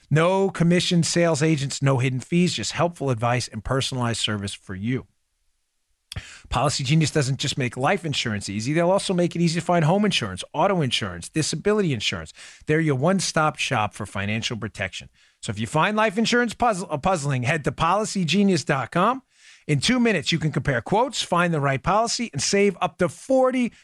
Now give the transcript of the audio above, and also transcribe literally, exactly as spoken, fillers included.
No commission sales agents, no hidden fees, just helpful advice and personalized service for you. Policy Genius doesn't just make life insurance easy. They'll also make it easy to find home insurance, auto insurance, disability insurance. They're your one-stop shop for financial protection. So if you find life insurance puzzle, uh, puzzling, head to policy genius dot com. In two minutes, you can compare quotes, find the right policy, and save up to forty